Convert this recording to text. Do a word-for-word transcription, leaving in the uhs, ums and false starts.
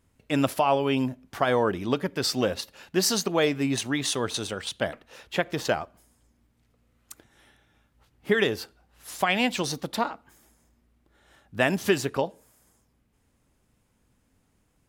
in the following priority. Look at this list. This is the way these resources are spent. Check this out. Here it is. Financials at the top. Then physical.